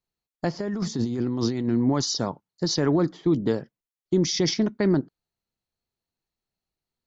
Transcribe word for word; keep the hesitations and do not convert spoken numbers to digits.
A taluft d yilmeẓyen n wassaɣ, taserwalt tuddar, timeccacin qqiment.